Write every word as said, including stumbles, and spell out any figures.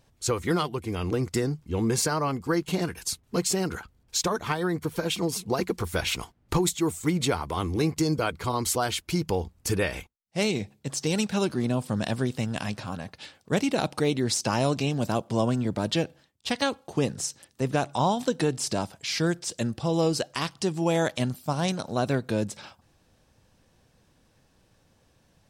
So if you're not looking on LinkedIn, you'll miss out on great candidates like Sandra. Start hiring professionals like a professional. Post your free job on linkedin dot com slash people today. Hey, it's Danny Pellegrino from Everything Iconic. Ready to upgrade your style game without blowing your budget? Check out Quince. They've got all the good stuff, shirts and polos, activewear, and fine leather goods,